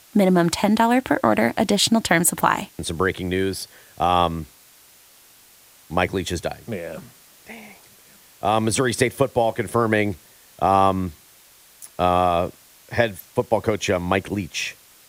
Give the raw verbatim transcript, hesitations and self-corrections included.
Minimum ten dollars per order. Additional terms apply. And some breaking news. Um, Mike Leach has died. Yeah. Dang. Uh, Missouri State football confirming um, uh, head football coach uh, Mike Leach